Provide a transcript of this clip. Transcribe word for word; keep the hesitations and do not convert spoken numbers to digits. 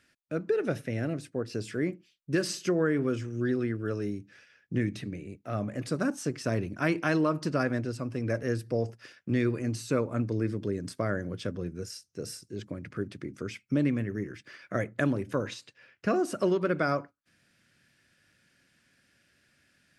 a bit of a fan of sports history, this story was really, really new to me. Um, and so that's exciting. I, I love to dive into something that is both new and so unbelievably inspiring, which I believe this, this is going to prove to be for many, many readers. All right, Emily, first, tell us a little bit about